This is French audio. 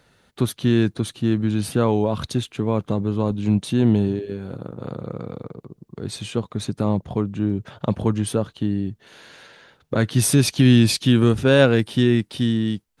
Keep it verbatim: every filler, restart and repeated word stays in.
Tout ce qui est, tout ce qui est musicien ou artiste, tu vois, tu as besoin d'une team et, euh, et c'est sûr que c'est un produ un producteur qui, bah, qui sait ce qu'il ce qu'il veut faire et qui, est- qui,